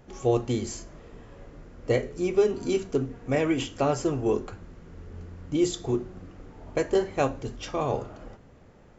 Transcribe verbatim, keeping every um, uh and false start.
for this, that even if the marriage doesn't work, this could better help the child